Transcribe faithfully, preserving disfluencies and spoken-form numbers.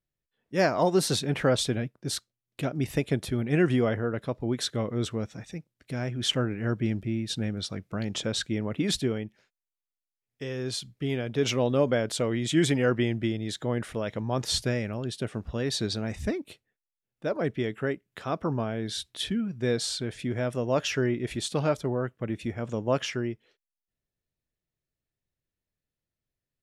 Yeah, all this is interesting. I, this got me thinking to an interview I heard a couple of weeks ago. It was with, I think, the guy who started Airbnb. His name is like Brian Chesky, and what he's doing is being a digital nomad. So he's using Airbnb and he's going for like a month stay in all these different places. And I think that might be a great compromise to this if you have the luxury, if you still have to work, but if you have the luxury